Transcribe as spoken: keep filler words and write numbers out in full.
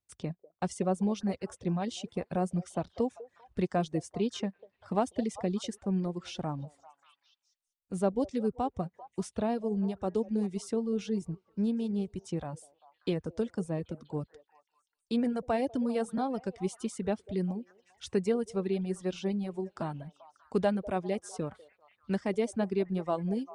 а всевозможные экстремальщики разных сортов при каждой встрече хвастались количеством новых шрамов. Заботливый папа устраивал мне подобную веселую жизнь не менее пяти раз, и это только за этот год. Именно поэтому я знала, как вести себя в плену, что делать во время извержения вулкана, куда направлять серф, находясь на гребне волны